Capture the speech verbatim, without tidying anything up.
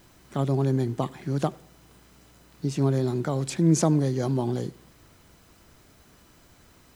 教導我哋明白曉得，以致我哋能夠清心嘅仰望你。